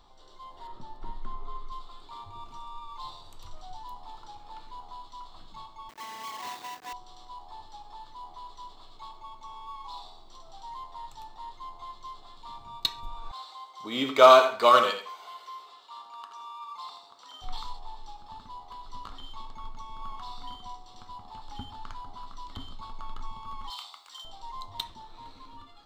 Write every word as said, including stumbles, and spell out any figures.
We've got Garnet.